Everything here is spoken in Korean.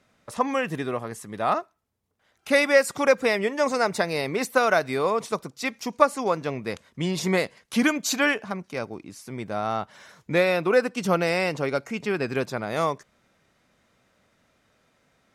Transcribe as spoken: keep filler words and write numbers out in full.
선물 드리도록 하겠습니다. 케이비에스 쿨 에프엠 윤정수 남창의 미스터 라디오 추석특집 주파수 원정대 민심의 기름칠을 함께하고 있습니다. 네, 노래 듣기 전에 저희가 퀴즈 내드렸잖아요.